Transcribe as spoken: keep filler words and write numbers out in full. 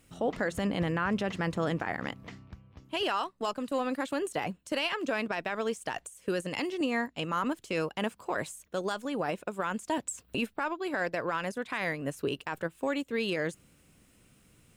whole person in a non-judgmental environment. Hey y'all, welcome to Woman Crush Wednesday. Today I'm joined by Beverly Stutz, who is an engineer, a mom of two, and of course, the lovely wife of Ron Stutz. You've probably heard that Ron is retiring this week after forty-three years.